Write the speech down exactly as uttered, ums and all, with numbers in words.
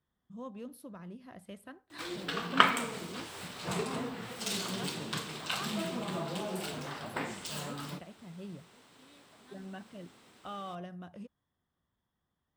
هو بينصب عليها أساسًا وبياخد منها فلوس عشان يعرفوا يعرفوا يوقّفوا الاشتراكات بتاعتها هي. لمّا كل آه، لمّا هي